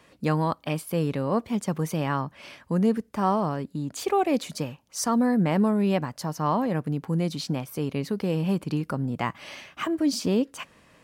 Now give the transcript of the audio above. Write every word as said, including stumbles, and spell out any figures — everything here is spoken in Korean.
영어 에세이로 펼쳐보세요. 오늘부터 이 칠월의 주제 Summer Memory에 맞춰서 여러분이 보내주신 에세이를 소개해 드릴 겁니다. 한 분씩